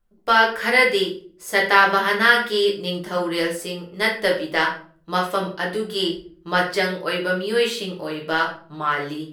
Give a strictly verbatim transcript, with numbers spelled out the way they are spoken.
ꯈꯔꯗꯤ ꯁꯇꯚꯥꯍꯅꯒꯤ ꯅꯤꯡꯊꯧꯔꯦꯜꯁꯤꯡ ꯅꯠꯇꯕꯤꯗ ꯃꯐꯝ ꯑꯗꯨꯒꯤ ꯃꯆꯪ ꯑꯣꯏꯕ ꯃꯤꯑꯣꯏꯁꯤꯡ ꯑꯣꯏꯕ ꯃꯥꯜꯂꯤ꯫